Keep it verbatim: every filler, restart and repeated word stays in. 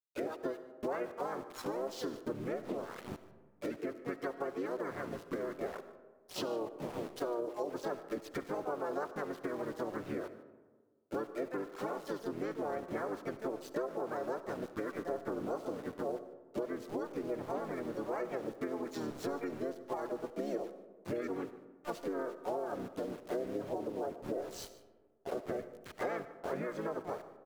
Captain, right arm crosses the midline. It gets picked up by the other hemisphere again. So, so all of a sudden, it's controlled by my left hemisphere when it's over here. But if it crosses the midline, now it's controlled still by my left hemisphere because that's where the muscle is controlled, but it's working in harmony with the right hemisphere, which is observing this part of the field. Namely, just your arm and, and you hold it like this. Okay, and uh, here's another part.